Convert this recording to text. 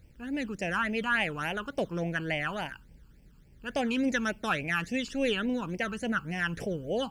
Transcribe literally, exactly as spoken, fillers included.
แล้วทำไมกูจะได้ไม่ได้วะเราก็ตกลงกันแล้วอะแล้วตอนนี้มึงจะมาต่อยงานช่วยๆแล้วมึงบอกมึงจะไปสมัครงานโถ